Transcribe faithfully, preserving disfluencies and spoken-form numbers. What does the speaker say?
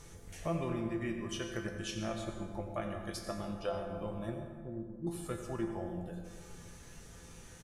Quando un individuo cerca di avvicinarsi ad un compagno che sta mangiando, ne uffe furibonde.